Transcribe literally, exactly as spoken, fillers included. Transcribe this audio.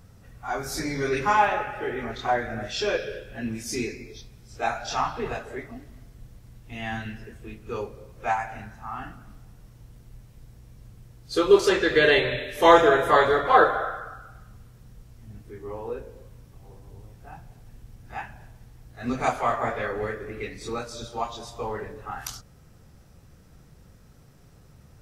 I was singing really high, pretty much higher than I should, and we see it that choppy, that frequent. And if we go back in time. So it looks like they're getting farther and farther apart. And if we roll it all the way back, back. And look how far apart they were at the beginning. So let's just watch this forward in time.